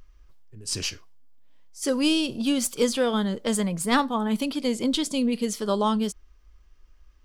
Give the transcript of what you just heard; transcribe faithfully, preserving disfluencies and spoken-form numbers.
in this issue. So we used Israel as an example, and I think it is interesting because for the longest